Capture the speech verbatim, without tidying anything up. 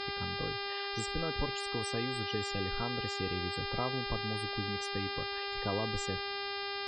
Кондой. За спиной творческого союза Джесси Алехандро, серия ведет травму под музыку из микстейпа и коллаба с